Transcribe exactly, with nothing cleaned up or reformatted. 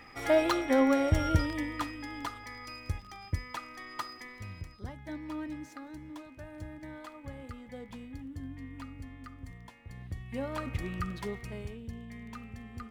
fade away like the morning sun will burn away the dew. Your dreams will fade.